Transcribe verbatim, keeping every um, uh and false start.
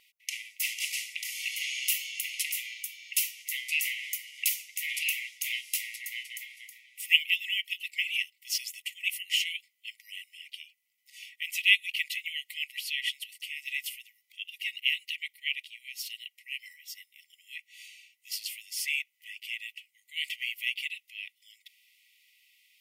From Illinois Public Media, this is The twenty-first Show. I'm Brian Mackey. And today we continue our conversations with candidates for the Republican and Democratic U S Senate primaries in Illinois. This is for the seat vacated, or going to be vacated by long